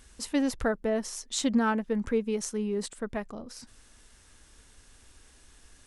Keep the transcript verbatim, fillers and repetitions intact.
for this purpose should not have been previously used for pickles.